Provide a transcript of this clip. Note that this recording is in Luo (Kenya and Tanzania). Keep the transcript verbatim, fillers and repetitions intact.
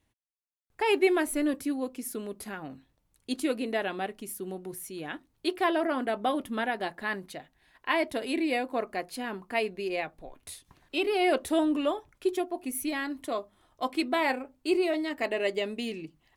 Ka idhi Maseno tiwuok Kisumu town, itiyo gi ndara mar Kisumu Busia, ikalo roundabout mar Aga Khan cha, aeto irieyo korka cham ka idhi airport. Irieyo tonglo, kichopo Kisian to okibar, irieyo nyaka daraja mbili.